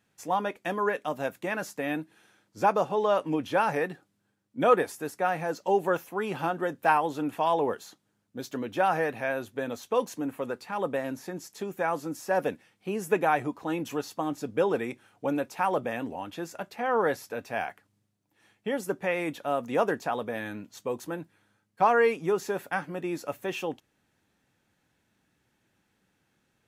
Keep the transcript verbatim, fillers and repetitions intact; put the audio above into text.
Islamic Emirate of Afghanistan, Zabihullah Mujahid. Notice this guy has over three hundred thousand followers. Mister Mujahid has been a spokesman for the Taliban since two thousand seven. He's the guy who claims responsibility when the Taliban launches a terrorist attack. Here's the page of the other Taliban spokesman, Qari Yusuf Ahmadi's official